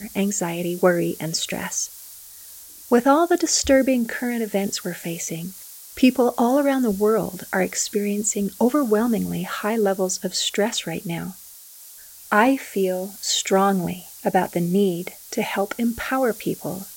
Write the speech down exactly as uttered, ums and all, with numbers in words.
anxiety, worry, and stress. With all the disturbing current events we're facing, people all around the world are experiencing overwhelmingly high levels of stress right now. I feel strongly about the need to help empower people